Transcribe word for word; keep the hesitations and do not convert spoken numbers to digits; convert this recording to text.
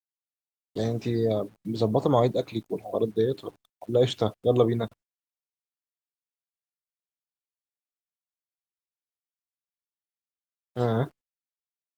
يعني انت مظبطة مواعيد أكلك والحوارات ديت ولا؟ لا قشطة، يلا بينا. آه.